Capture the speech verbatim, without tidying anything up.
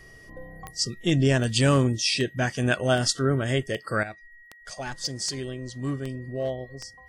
Some Indiana Jones shit back in that last room. I hate that crap. Collapsing ceilings, moving walls.